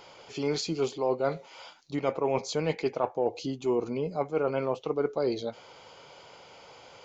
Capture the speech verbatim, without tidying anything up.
definirsi lo slogan di una promozione che tra pochi giorni avverrà nel nostro bel paese.